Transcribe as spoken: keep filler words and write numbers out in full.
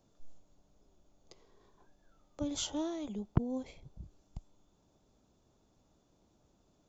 большая любовь